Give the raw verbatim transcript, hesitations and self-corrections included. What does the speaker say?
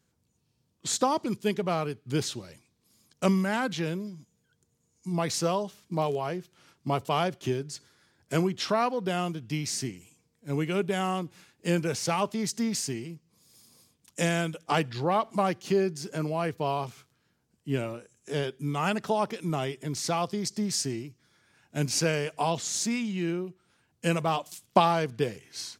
Stop and think about it this way. Imagine myself, my wife, my five kids, and we travel down to D C, and we go down into Southeast D C, and I drop my kids and wife off, you know, at nine o'clock at night in Southeast D C and say, I'll see you in about five days.